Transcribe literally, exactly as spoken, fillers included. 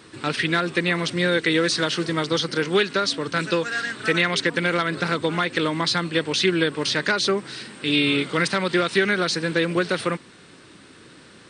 Al final teníamos miedo de que lloviese las últimas dos o tres vueltas, por tanto teníamos que tener la ventaja con Michael lo más amplia posible por si acaso, y con estas motivaciones las setenta y una vueltas fueron...